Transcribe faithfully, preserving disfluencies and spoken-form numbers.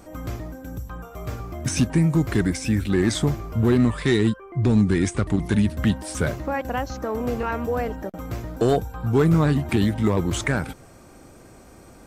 Si tengo que decirle eso, bueno hey, ¿dónde está Putrid Pizza? Fue a Trashtown y lo han vuelto. Oh, bueno hay que irlo a buscar.